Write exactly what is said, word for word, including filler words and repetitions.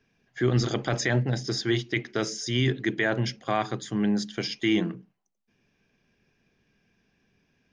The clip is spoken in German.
Für unsere Patienten ist es wichtig, dass sie Gebärdensprache zumindest verstehen.